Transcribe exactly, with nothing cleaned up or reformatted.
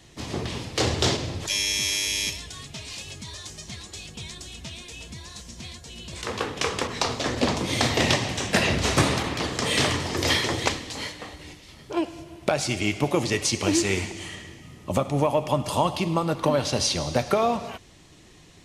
Pas si vite, pourquoi vous êtes si pressé? On va pouvoir reprendre tranquillement notre conversation, d'accord?